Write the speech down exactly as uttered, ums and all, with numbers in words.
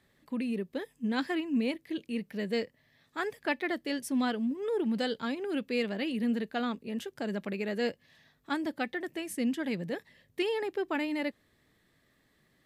குடியிருப்பு நகரின் மேற்கில் இருக்கிறது. அந்த கட்டடத்தில் சுமார் முன்னூறு முதல் ஐநூறு பேர் வரை இருந்திருக்கலாம் என்று கருதப்படுகிறது. அந்த கட்டடத்தை சென்றடைவது தீயணைப்பு படையினர்